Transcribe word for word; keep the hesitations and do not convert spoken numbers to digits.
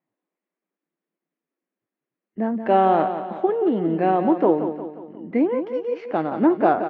なんか、本人が元電気技師かな、なんか